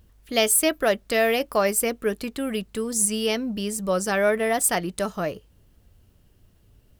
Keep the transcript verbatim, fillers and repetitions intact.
ফ্লেচে প্ৰত্যয়েৰে কয় যে প্ৰতিটো ঋতু জি এম বীজ বজাৰৰ দ্বাৰা চালিত হয়।